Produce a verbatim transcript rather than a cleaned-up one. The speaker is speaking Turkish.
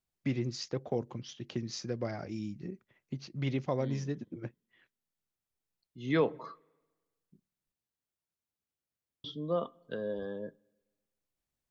Birincisi de korkunçtu. İkincisi de bayağı iyiydi. Hiç biri falan Hmm. izledin mi? Yok. Aslında eee,